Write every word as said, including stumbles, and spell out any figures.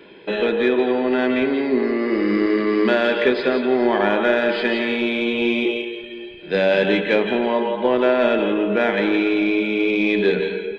يقدرون مما كسبوا على شيء ذلك هو الضلال البعيد.